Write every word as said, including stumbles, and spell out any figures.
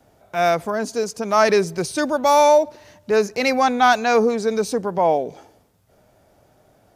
Uh, for instance, tonight is the Super Bowl. Does anyone not know who's in the Super Bowl?